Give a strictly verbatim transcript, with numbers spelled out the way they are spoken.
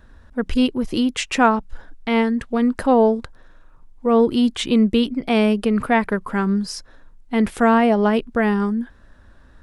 Repeat with each chop, and, when cold, roll each in beaten egg and cracker crumbs, and fry a light brown.